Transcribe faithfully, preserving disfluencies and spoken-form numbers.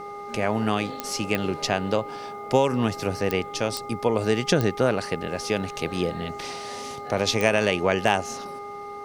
que aún hoy siguen luchando por nuestros derechos y por los derechos de todas las generaciones que vienen, para llegar a la igualdad.